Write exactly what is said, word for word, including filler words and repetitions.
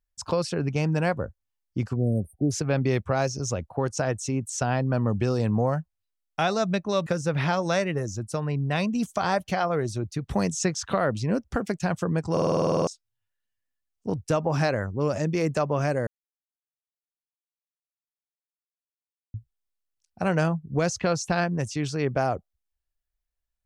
it's closer to the game than ever. You can win exclusive N B A prizes like courtside seats, signed memorabilia, and more. I love Michelob because of how light it is. It's only ninety-five calories with two point six carbs. You know what the perfect time for Michelob? A little doubleheader, a little N B A doubleheader. I don't know, West Coast time, that's usually about